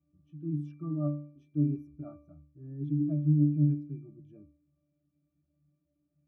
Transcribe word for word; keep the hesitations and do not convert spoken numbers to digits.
Czy to jest szkoła, czy to jest praca, żeby także nie obciążać swojego budżetu.